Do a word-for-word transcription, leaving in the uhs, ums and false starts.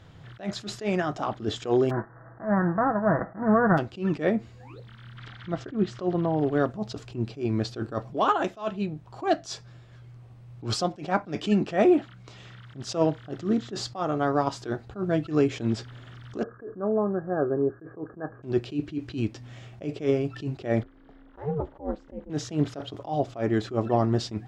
Thanks for staying on top of this, Jolene. And by the way, any word on King K? I'm afraid we still don't know the whereabouts of King K, Mister Grub. What? I thought he quit. Was something happened to King K? And so, I deleted his spot on our roster, per regulations. Glitchpit no longer has any official connection to K P Pete, aka King K. I have of course taken the same steps with all fighters who have gone missing.